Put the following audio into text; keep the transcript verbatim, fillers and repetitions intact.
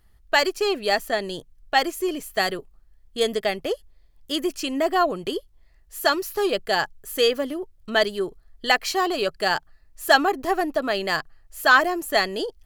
పరిచయ వ్యాసాన్ని పరిశీలిస్తారు, ఎందుకంటే ఇది చిన్నగా ఉండి సంస్థ యొక్క సేవలు మరియు లక్ష్యాల యొక్క సమర్థవంతమైన సారాంశాన్ని